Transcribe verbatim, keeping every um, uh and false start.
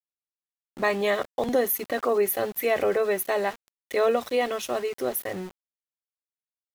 Baina, ondo hezitako bizantziar oro bezala, teologian oso aditua zen.